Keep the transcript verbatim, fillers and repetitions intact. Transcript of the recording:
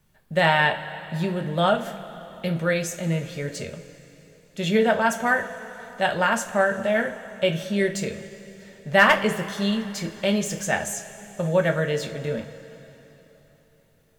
that you would love, embrace, and adhere to. Did you hear that last part? That last part there, adhere to. That is the key to any success of whatever it is you're doing.